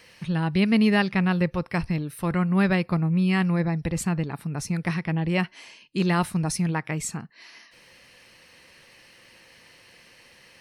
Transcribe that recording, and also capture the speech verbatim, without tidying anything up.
La bienvenida al canal de podcast del Foro Nueva Economía, Nueva Empresa de la Fundación Caja Canarias y la Fundación La Caixa.